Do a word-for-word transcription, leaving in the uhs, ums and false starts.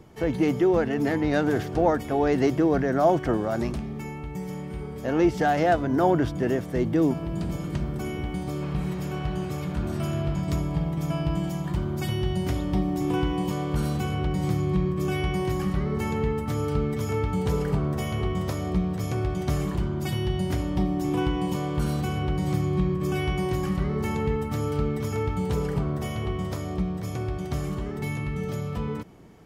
Like they do it in any other sport, the way they do it in ultra running. At least I haven't noticed it if they do.